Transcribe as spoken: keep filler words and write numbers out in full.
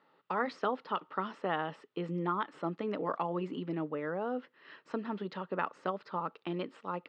Our self-talk process is not something that we're always even aware of. Sometimes we talk about self-talk and it's like